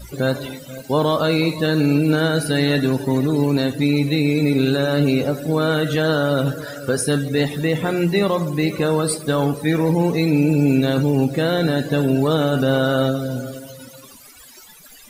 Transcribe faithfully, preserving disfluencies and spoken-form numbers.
ورأيت الناس يدخلون في دين الله أفواجا فسبح بحمد ربك واستغفره إنه كان توابا.